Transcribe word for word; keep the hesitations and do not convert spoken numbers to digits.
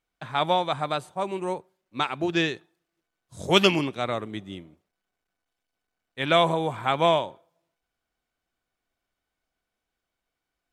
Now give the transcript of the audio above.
هوا و هوس‌هامون رو معبود خودمون قرار میدیم. اله و هوا